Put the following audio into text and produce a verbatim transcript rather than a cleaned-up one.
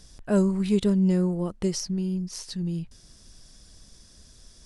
Oh, you don't know what this means to me.